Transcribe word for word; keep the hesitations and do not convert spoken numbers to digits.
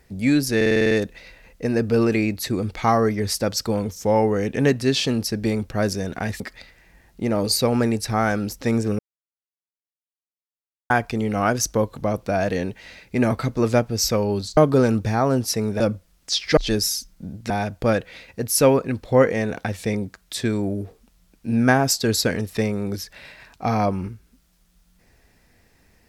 Use it in the ability to empower your steps going forward. In addition to being present, I think, you know, so many times things in back, and you know, I've spoke about that in, you know, a couple of episodes, struggle in balancing the just that, but it's so important, I think, to master certain things. Um,